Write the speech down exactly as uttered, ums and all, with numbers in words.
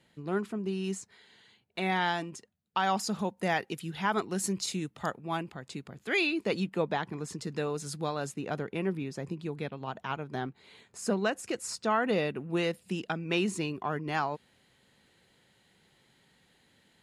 learn from these. And I also hope that if you haven't listened to part one, part two, part three, that you'd go back and listen to those as well as the other interviews. I think you'll get a lot out of them. So let's get started with the amazing Arnel.